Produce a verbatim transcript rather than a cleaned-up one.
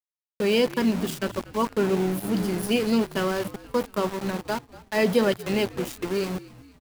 kandi dushaka kubakorera ubuvugizi n'ubutabazi kuko twabonaga ari byo bakeneye kurusha ibindi.